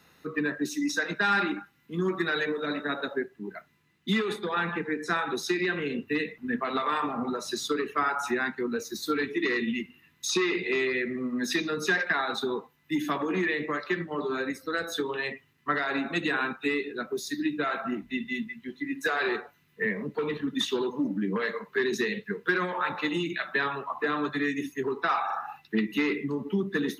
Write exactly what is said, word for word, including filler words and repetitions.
in ordine ai presidi sanitari, in ordine alle modalità d'apertura. Io sto anche pensando seriamente, ne parlavamo con l'assessore Fazzi e anche con l'assessore Tirelli, se, ehm, se non sia il caso di favorire in qualche modo la ristorazione, magari mediante la possibilità di, di, di, di utilizzare eh, un po' di più di suolo pubblico, ecco, per esempio. Però anche lì abbiamo, abbiamo delle difficoltà, perché non tutte le strutture